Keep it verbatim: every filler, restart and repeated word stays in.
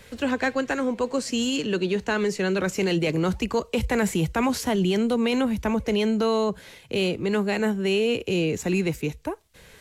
Nosotros acá cuéntanos un poco si lo que yo estaba mencionando recién, el diagnóstico, es tan así. ¿Estamos saliendo menos? ¿Estamos teniendo eh, menos ganas de eh, salir de fiesta?